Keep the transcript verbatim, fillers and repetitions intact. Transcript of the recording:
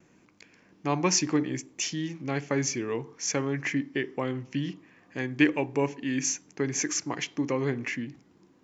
number sequence is T nine five zero seven three eight one V and date of birth is twenty six March two thousand and three